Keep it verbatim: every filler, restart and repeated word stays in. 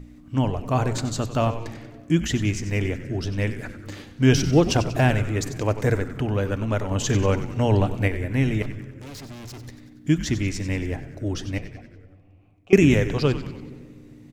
nolla kahdeksan nolla nolla yksi viisi neljä kuusi neljä. Myös WhatsApp-ääniviestit ovat tervetulleita. Numero on silloin nolla neljä neljä yksi viisi neljä kuusi neljä. Kirjeet osoittaa